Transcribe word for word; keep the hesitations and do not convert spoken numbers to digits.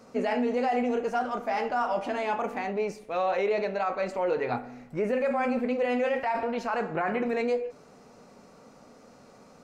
Design मिल जाएगा LED work के साथ, और फैन का ऑप्शन है यहाँ पर, फैन भी इस एरिया के अंदर आपका इंस्टॉल हो जाएगा। गीजर के पॉइंट की फिटिंग भी रहने वाले, टैप टूटी सारे ब्रांडेड मिलेंगे।